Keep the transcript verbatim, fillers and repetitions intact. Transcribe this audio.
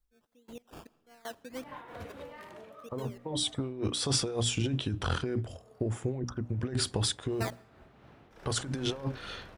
Alors, je pense que ça, c'est un sujet qui est très profond et très complexe parce que, parce que déjà,